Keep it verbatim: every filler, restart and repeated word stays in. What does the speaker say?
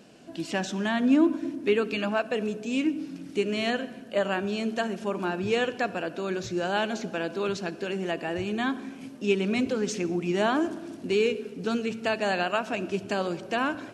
quizás un año, pero que nos va a permitir tener herramientas de forma abierta para todos los ciudadanos y para todos los actores de la cadena y elementos de seguridad de dónde está cada garrafa, en qué estado está.